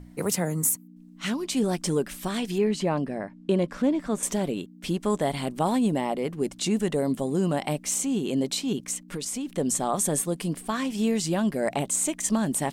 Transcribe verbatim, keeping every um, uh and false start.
It returns. How would you like to look five years younger? In a clinical study, people that had volume added with Juvederm Voluma X C in the cheeks perceived themselves as looking five years younger at six months after